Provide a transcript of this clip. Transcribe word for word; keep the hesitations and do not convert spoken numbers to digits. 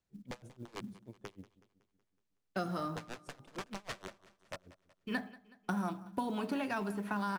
brasileiros, entende? Aham. Aham. Pô, muito legal você falar